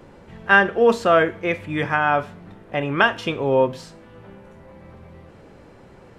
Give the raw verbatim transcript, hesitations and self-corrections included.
And also, if you have any matching orbs,